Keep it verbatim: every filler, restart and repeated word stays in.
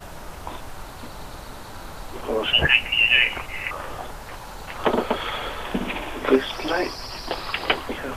This light. Yeah.